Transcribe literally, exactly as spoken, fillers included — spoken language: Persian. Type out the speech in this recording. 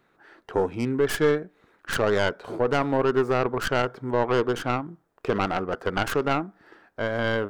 توهین بشه، شاید خودم مورد ضرب و شتم واقع بشم که من البته نشدم